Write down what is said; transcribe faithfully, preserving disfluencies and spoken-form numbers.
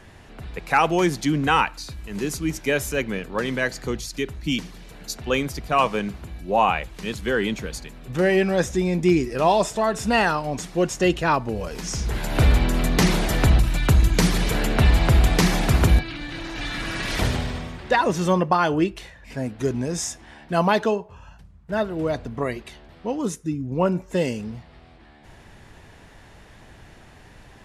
The Cowboys do not. In this week's guest segment, running backs coach Skip Peete explains to Calvin why, and it's very interesting. Very interesting indeed. It all starts now on Sports Day Cowboys. Dallas is on the bye week, thank goodness. Now, Michael, now that we're at the break, what was the one thing